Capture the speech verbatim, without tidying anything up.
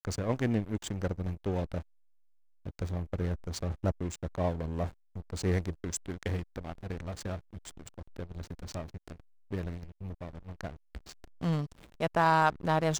se onkin niin yksinkertainen tuote, että se on periaatteessa läpystä kaulalla, mutta siihenkin pystyy kehittämään erilaisia yksityiskohtia, millä sitä saa sitten vielä mukavamman käyttöön. Mm. Ja tämä, näiden